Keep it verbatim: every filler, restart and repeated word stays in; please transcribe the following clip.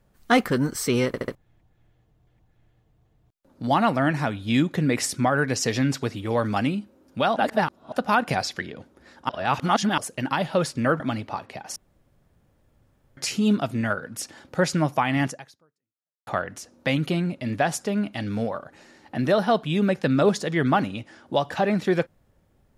I couldn't see it. Want to learn how you can make smarter decisions with your money? Well, that's the podcast for you. I'm Josh Mouse, and I host Nerd Money Podcast. A team of nerds, personal finance experts, cards, banking, investing, and more. And they'll help you make the most of your money while cutting through the